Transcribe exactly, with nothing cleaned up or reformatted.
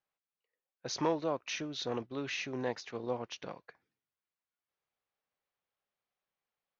A small dog chews on a blue shoe next to a large dog.